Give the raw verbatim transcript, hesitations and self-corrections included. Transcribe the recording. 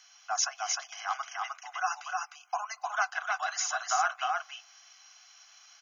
क़यामत क़यामत गुमराह भी और उन्हें गुमराह करने वाले सरदार भी